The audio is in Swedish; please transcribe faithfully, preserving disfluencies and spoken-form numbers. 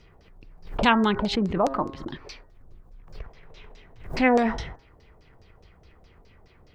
kan man kanske inte vara kompis med.